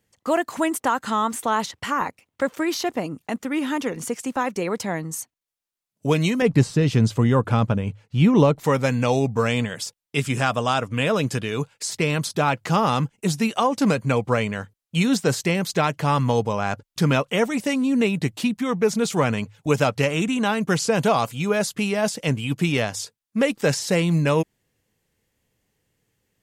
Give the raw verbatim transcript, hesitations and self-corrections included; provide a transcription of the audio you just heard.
Go to quince.com slash pack for free shipping and three sixty-five day returns. When you make decisions for your company, you look for the no-brainers. If you have a lot of mailing to do, Stamps dot com is the ultimate no-brainer. Use the Stamps dot com mobile app to mail everything you need to keep your business running with up to eighty-nine percent off U S P S and U P S. Make the same no